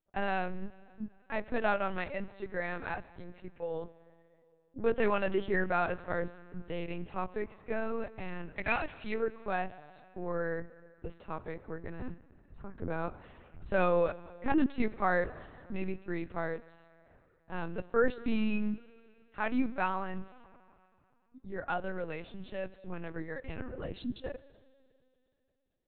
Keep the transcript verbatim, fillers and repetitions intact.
Um, I put out on my Instagram asking people what they wanted to hear about as far as dating topics go, and I got a few requests for this topic we're going to talk about. So, kind of two parts, maybe three parts. Um, the first being, how do you balance your other relationships whenever you're in a relationship?